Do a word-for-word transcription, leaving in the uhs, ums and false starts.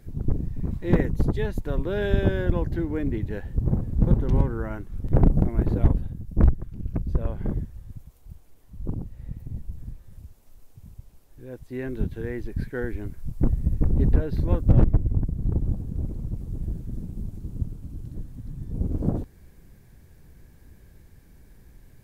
It's just a little too windy to put the motor on by myself. So that's the end of today's excursion. It does float though.